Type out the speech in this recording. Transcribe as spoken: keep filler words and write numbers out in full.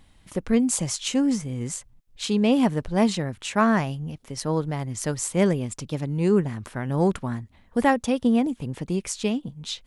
If the princess chooses, she may have the pleasure of trying if this old man is so silly as to give a new lamp for an old one, without taking anything for the exchange.